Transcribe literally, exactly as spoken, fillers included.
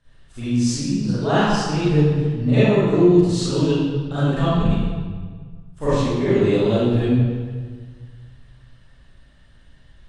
These seeds at last made him never go to Snowdon and company, for she rarely allowed him